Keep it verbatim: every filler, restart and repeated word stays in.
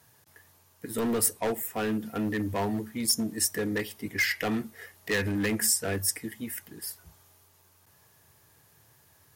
Besonders auffallend an dem Baumriesen ist der mächtige Stamm, der längsseits gerieft ist.